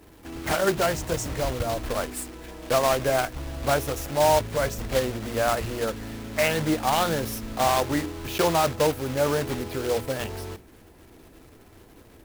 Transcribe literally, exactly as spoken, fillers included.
Paradise doesn't come without a price. Not like that. But it's a small price to pay to be out here. And to be honest, uh, we Sheryl and I both were never into material things.